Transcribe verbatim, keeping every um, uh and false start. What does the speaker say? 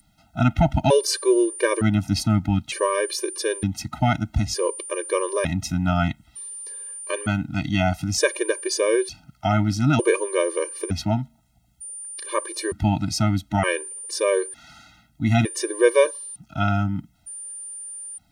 and a proper old school gathering of the snowboard tribes that turned into quite the piss up and had gone on late into the night, and meant that, yeah, for the second episode I was a little bit hungover for this one. Happy to report that so was Brian. So we headed to the river, um,